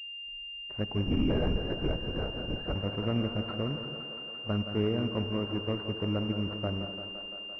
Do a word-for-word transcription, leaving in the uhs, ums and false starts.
Recollida la dansa clàssica i els cantautors anglosaxons van ser en com músics de tot l'àmbit hispànic.